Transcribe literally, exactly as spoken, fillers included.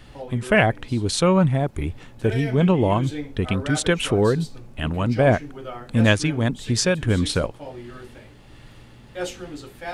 In fact, he was so unhappy that he went along, taking two steps forward and one back. And as he went, he said to himself,